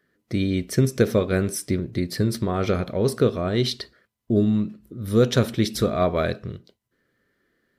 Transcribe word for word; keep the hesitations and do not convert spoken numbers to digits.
Die Zinsdifferenz, die, die Zinsmarge hat ausgereicht, um wirtschaftlich zu arbeiten.